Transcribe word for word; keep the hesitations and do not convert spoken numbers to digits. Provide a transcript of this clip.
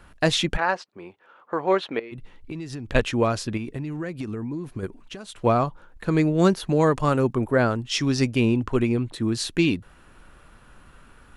As she passed me, her horse made, in his impetuosity, an irregular movement, just while, coming once more upon open ground, she was again putting him to his speed.